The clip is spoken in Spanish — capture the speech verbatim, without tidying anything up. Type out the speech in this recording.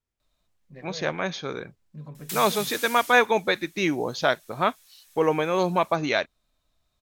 De ¿Cómo se juego, llama eso? De... de No, son competición. siete mapas de competitivo, exacto, ajá. Por lo menos dos mapas diarios.